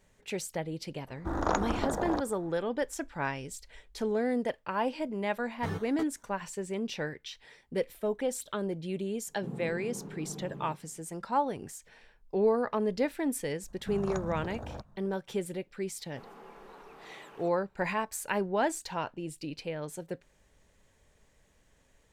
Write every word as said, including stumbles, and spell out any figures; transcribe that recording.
study together, my husband was a little bit surprised to learn that I had never had women's classes in church that focused on the duties of various priesthood offices and callings, or on the differences between the Aaronic and Melchizedek priesthood. Or perhaps I was taught these details of the